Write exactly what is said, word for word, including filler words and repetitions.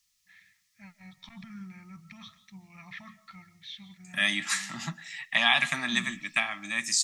آه، قابل للضغط وهفكر والشغل ده. ايوه. ايوه، عارف انا الليفل بتاع بدايه